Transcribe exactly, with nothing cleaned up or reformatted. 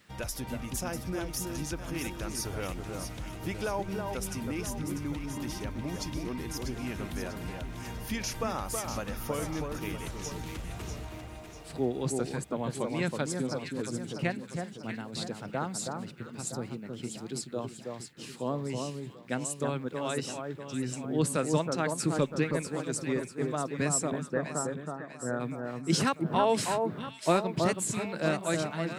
dass du dir die Zeit nimmst, diese Predigt anzuhören. Wir glauben, dass die nächsten Minuten dich ermutigen und inspirieren werden. Viel Spaß bei der folgenden Predigt. Frohe Osterfest nochmal von mir, falls wir uns nicht persönlich kennen. Mein Name ist Stefan Dams und ich bin Pastor hier in der Kirche Düsseldorf. Ich freue mich ganz doll mit euch, diesen Ostersonntag zu verbringen und es wird immer besser und besser. Ich habe auf euren Plätzen äh, euch ein